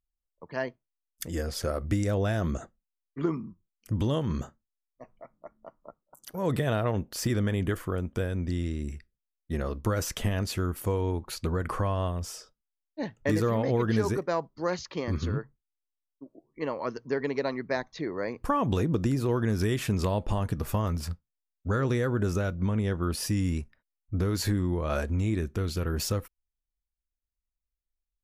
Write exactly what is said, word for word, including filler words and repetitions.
Okay? Yes, uh, B L M. Bloom. Bloom. Well, again, I don't see them any different than the, you know, breast cancer folks, the Red Cross. Yeah, and These if are you all make organiza- a joke about breast cancer, mm-hmm. you know, they're going to get on your back too, right? Probably, but these organizations all pocket the funds. Rarely ever does that money ever see those who uh, need it, those that are suffering.